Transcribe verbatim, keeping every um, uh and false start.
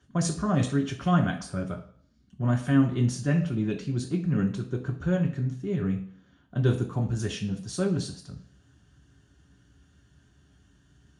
My surprise reached a climax, however, when I found incidentally that he was ignorant of the Copernican theory and of the composition of the solar system.